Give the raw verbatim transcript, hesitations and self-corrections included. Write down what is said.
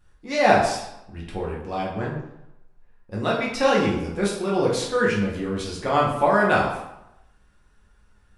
Yes, retorted Gladwin. And let me tell you that this little excursion of yours has gone far enough.